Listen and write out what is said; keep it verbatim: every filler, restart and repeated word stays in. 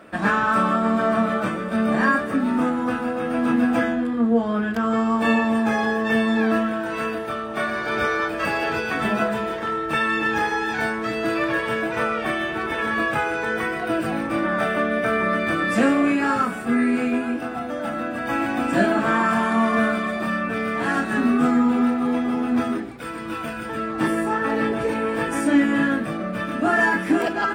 At the moon, one and all. Till we are free to howl at the moon. I thought I could sing, but I could not.